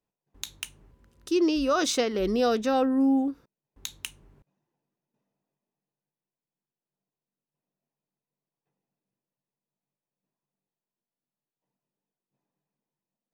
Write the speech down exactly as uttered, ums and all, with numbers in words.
Kí ni yóò ṣẹlẹ̀ ní Ọjọ́rú?